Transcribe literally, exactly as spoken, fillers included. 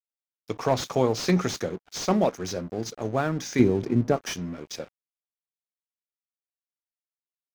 The cross-coil synchroscope somewhat resembles a wound-field induction motor.